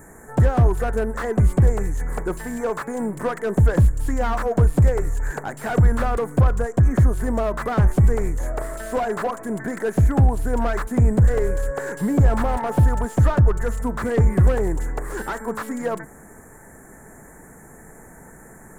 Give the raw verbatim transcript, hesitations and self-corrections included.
Girls at an early stage, the fear of being broken first. See I always gauge. I carry a lot of other issues in my backstage, so I walked in bigger shoes in my teenage. Me and mama still we struggle just to pay rent. I could see a